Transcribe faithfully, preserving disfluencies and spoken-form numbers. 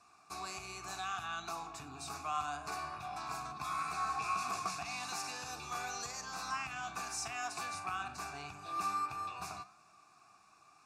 way that I know to survive. A band is good for a little loud, but it sounds just right to me.